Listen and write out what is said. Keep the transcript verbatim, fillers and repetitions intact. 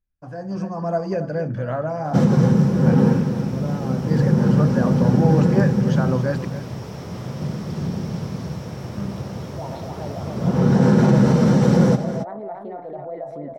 Hace años una maravilla en tren, pero ahora, ahora tienes que tener suerte. Autobús, tío, o sea, lo que es. Mm. Además me imagino que los vuelos in-